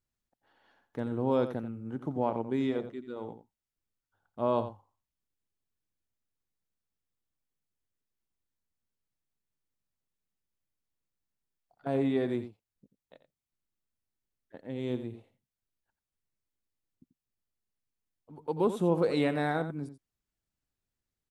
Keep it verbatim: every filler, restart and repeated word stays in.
كان اللي هو كان ركبوا عربية كده و... اه. هي دي. هي دي. بص هو في- يعني انا بالنسبة